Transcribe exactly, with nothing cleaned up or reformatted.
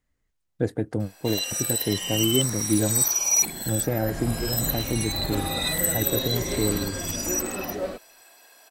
respecto a una problemática que está viviendo. Digamos, no sé, a veces llegan casos de que hay personas que